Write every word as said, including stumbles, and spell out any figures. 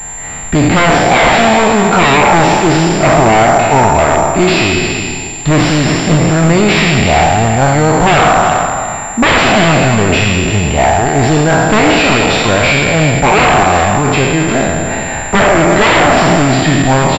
Because all causes is a part or issue. This is information gathering on your part. Much of the information you can gather is in the facial expression and body language of your friend. But regardless of these two points,